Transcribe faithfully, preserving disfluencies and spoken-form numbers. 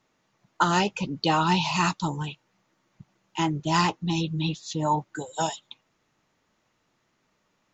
I could die happily, and that made me feel good.